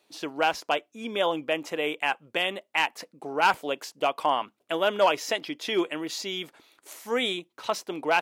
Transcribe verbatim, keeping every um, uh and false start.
to rest by emailing Ben today at ben at graflix dot com and let him know I sent you too, and receive free custom graphics